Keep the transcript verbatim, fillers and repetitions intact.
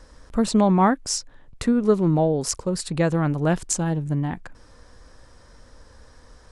Personal marks, two little moles close together on the left side of the neck.